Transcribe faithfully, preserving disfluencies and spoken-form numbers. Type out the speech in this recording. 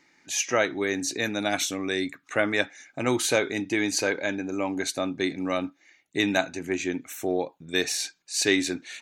straight wins in the National League Premier, and also in doing so ending the longest unbeaten run in that division for this season.